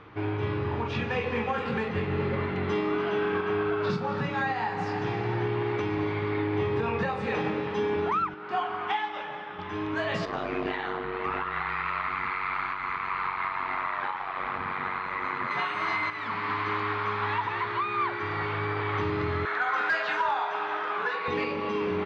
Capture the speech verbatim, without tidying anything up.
I want you to make me one commitment. Just one thing I ask. Philadelphia, don't ever let us slow you down.